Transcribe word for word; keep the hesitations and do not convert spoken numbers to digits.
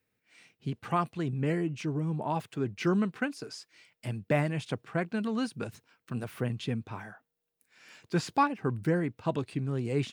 He promptly married Jerome off to a German princess and banished a pregnant Elizabeth from the French Empire. Despite her very public humiliation